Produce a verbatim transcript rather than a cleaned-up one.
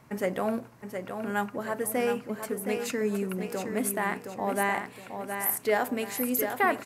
I don't, I don't know, we'll have to say to make sure you don't miss that, all that, all that stuff. Make sure you subscribe.